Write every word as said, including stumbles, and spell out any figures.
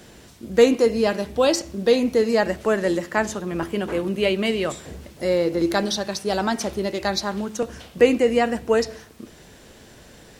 veinte días después, veinte días después del descanso, que me imagino que un día y medio eh, dedicándose a Castilla-La Mancha tiene que cansar mucho, veinte días después